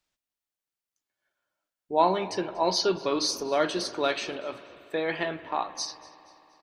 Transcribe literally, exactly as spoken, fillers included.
Wallington also boasts the largest collection of Fareham pots.